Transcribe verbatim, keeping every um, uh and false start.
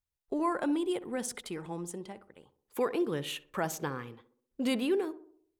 or immediate risk to your home's integrity. For English, press nine. Did you know?